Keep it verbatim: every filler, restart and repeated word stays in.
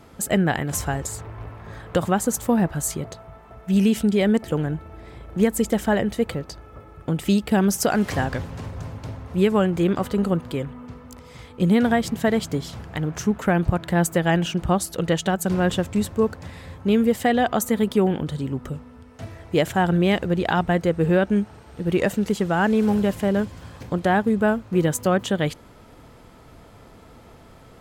Das Ende eines Falls. Doch was ist vorher passiert? Wie liefen die Ermittlungen? Wie hat sich der Fall entwickelt? Und wie kam es zur Anklage? Wir wollen dem auf den Grund gehen. In Hinreichend verdächtig, einem True-Crime-Podcast der Rheinischen Post und der Staatsanwaltschaft Duisburg, nehmen wir Fälle aus der Region unter die Lupe. Wir erfahren mehr über die Arbeit der Behörden, über die öffentliche Wahrnehmung der Fälle und darüber, wie das deutsche Recht